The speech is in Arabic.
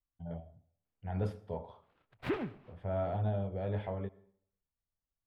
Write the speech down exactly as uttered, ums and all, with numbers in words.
آه، من هندسة الطاقة. فأنا بقالي حوالي